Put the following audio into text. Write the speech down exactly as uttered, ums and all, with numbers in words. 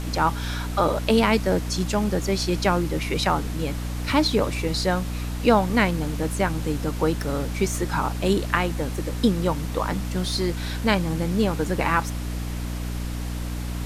比较呃 A I 的集中的这些教育的学校里面，开始有学生用耐能的这样的一个规格去思考 A I 的这个应用端，就是耐能的 N E O 的这个 Apps